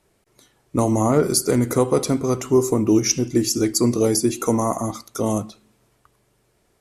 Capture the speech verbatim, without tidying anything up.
Normal ist eine Körpertemperatur von durchschnittlich sechsunddreißig Komma acht Grad.